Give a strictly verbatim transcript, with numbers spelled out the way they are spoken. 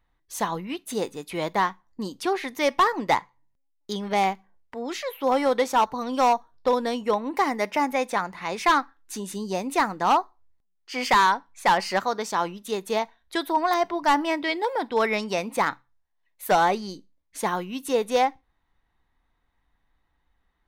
小鱼姐姐觉得你就是最棒的，因为不是所有的小朋友都能勇敢地站在讲台上进行演讲的哦。至少小时候的小鱼姐姐就从来不敢面对那么多人演讲，所以小鱼姐姐